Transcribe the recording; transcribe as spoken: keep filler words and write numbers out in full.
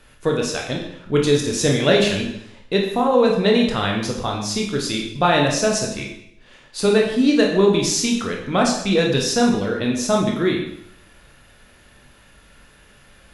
For the second, which is dissimulation, it followeth many times upon secrecy by a necessity, so that he that will be secret must be a dissembler in some degree.